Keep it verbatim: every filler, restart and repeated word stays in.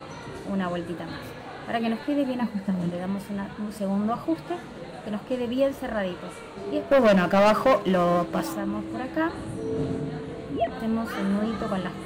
una vueltita más. Para que nos quede bien ajustado, le damos una, un segundo ajuste, que nos quede bien cerradito. Y después, bueno, acá abajo lo pasamos por acá. Hacemos el nudito con las